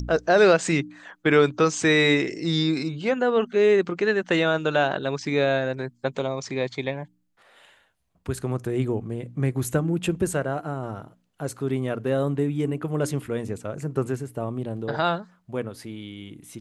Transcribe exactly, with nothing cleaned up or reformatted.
A- Algo así, pero entonces, ¿y, y qué onda? ¿Por qué, por qué te está llamando la, la música, tanto la música chilena? Pues como te digo, me, me gusta mucho empezar a, a, a escudriñar de dónde vienen como las influencias, ¿sabes? Entonces estaba mirando, Ajá. bueno, si, si